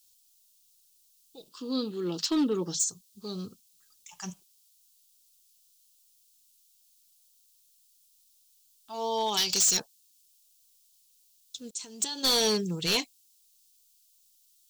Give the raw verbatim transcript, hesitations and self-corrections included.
어, 그건 몰라. 처음 들어봤어. 그건 약간, 어, 알겠어요. 좀 잔잔한 노래야?